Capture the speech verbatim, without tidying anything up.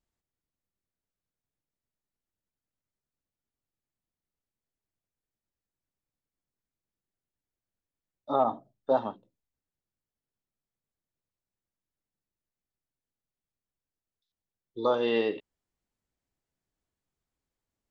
اه فاهمك. والله